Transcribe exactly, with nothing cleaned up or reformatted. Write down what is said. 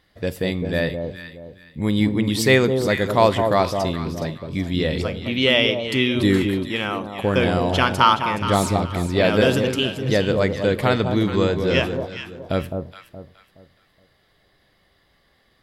The thing that when you when you say like a college lacrosse team is like U V A, it's like U V A, Duke, Duke, you know, Cornell, Johns Hopkins, Johns Hopkins, yeah, you know, the, those are the teams. Yeah, the, like the kind of the blue bloods of, yeah. of, of